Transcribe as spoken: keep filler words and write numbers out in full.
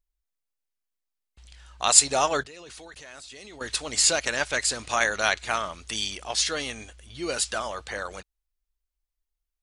Aussie dollar daily forecast, January twenty-second, F X Empire dot com. The Australian U S dollar pair went